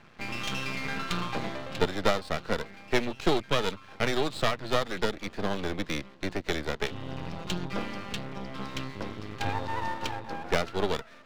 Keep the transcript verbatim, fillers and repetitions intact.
दर्जेदार साखर हे मुख्य उत्पादन आणि रोज साठ हजार लिटर इथेनॉल निर्मिती इथे केली जाते. त्याचबरोबर